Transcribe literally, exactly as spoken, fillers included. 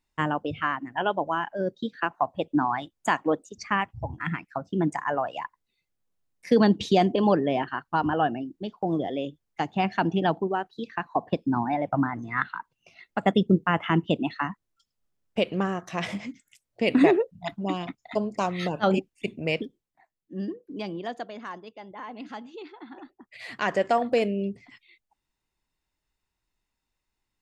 เราไปทานนะแล้วเราบอกว่าเออพี่คะขอเผ็ดน้อยจากรสที่ชาติของอาหารเขาที่มันจะอร่อยอ่ะคือมันเพี้ยนไปหมดเลยอะค่ะความอร่อยมันไม่คงเหลือเลยกับแค่คำที่เราพูดว่าพี่คะขอเผ็ดน้อยอะไรประมาณนี้ค่ะปกติคุณปาทานเผ็ดไหมคะเผ็ดมากค่ะเผ็ดแบบมากต้มตำแบบสิบเม็ดอืมอย่างนี้เราจะไปทานด้วยกันได้ไหมคะเนี่ยอาจจะต้องเป็น